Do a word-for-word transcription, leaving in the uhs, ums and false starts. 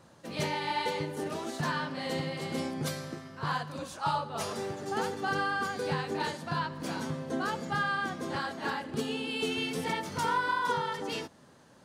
Więc ruszamy, a tuż obok papa, jakaś babka, papa, na tarnicę wchodzi.